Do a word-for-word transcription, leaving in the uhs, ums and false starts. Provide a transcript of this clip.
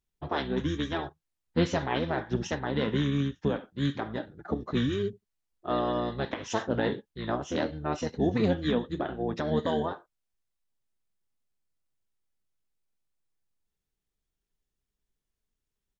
có vài người đi với nhau, thuê xe máy và dùng xe máy để đi phượt, đi cảm nhận không khí uh, và cảnh sắc ở đấy thì nó sẽ nó sẽ thú vị hơn nhiều khi bạn ngồi trong ô tô á.